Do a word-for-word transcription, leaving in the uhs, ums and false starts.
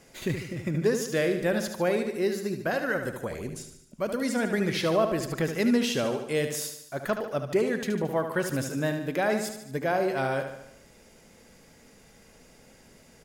In this day, Dennis Quaid is the better of the Quaids. But the reason I bring the show up is because in this show, it's a couple, a day or two before Christmas, and then the guys, the guy, uh,